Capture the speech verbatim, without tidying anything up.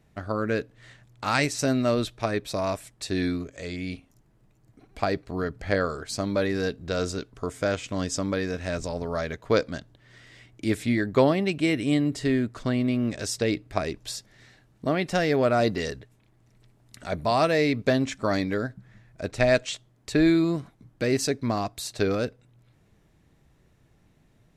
heard it. I send those pipes off to a pipe repairer, somebody that does it professionally, somebody that has all the right equipment. If you're going to get into cleaning estate pipes, let me tell you what I did. I bought a bench grinder, attached two basic mops to it,